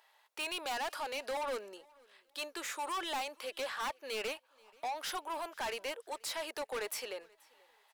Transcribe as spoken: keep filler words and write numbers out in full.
তিনি ম্যারাথনে দৌড়ননি, কিন্তু শুরুর লাইন থেকে হাত নেড়ে অংশগ্রহণকারীদের উৎসাহিত করেছিলেন।